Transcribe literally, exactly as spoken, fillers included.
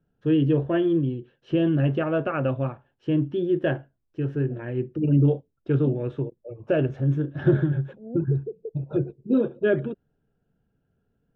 所以就欢迎你先来加拿大的话，先第一站就是来多伦多，就是我所在的城市。因为在不